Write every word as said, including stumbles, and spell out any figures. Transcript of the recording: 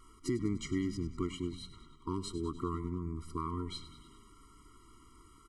Seasoning trees and bushes also were growing among the flowers.